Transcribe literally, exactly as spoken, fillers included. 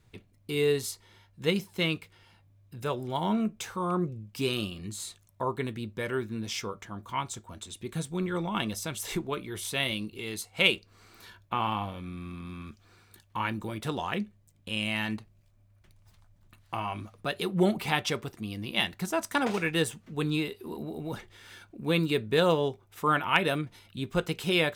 is they think the long-term gains are going to be better than the short-term consequences. Because when you're lying, essentially what you're saying is, hey, um, I'm going to lie, and um, but it won't catch up with me in the end. Because that's kind of what it is when you when you bill for an item, you put the K X